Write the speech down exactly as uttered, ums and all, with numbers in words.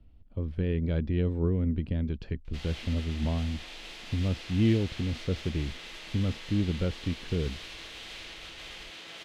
A vague idea of ruin began to take possession of his mind. He must yield to necessity. He must do the best he could.